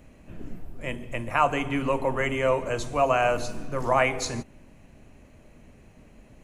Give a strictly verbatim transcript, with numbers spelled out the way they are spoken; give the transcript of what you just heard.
and, and how they do local radio, as well as the rights and